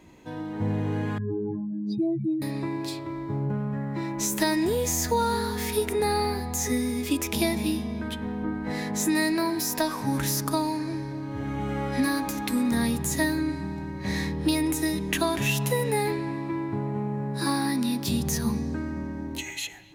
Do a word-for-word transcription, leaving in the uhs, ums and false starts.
Stanisław Ignacy Witkiewicz z Neną Stachurską nad Dunajcem między Czorsztynem a Niedzicą.